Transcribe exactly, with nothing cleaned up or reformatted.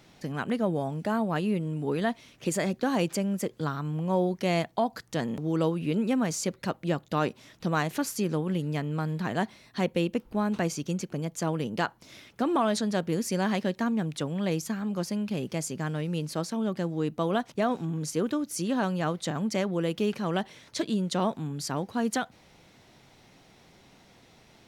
成立呢個皇家委員會呢，其實亦都係正值南澳嘅 Ogden 護老院因為涉及虐待同埋忽視老年人問題呢，係被逼關閉事件接近一週年㗎。咁莫里遜就表示咧，喺佢擔任總理三個星期嘅時間裏面所收到嘅匯報呢，有唔少都指向有長者護理機構呢出現咗唔守規則。